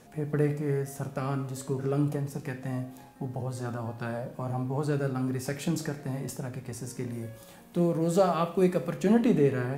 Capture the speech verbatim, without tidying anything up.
फेफड़े के सरतान जिसको लंग कैंसर कहते हैं वो बहुत ज़्यादा होता है और हम बहुत ज़्यादा लंग रिसेक्शंस करते हैं इस तरह के केसेस के लिए। तो रोज़ा आपको एक अपॉर्चुनिटी दे रहा है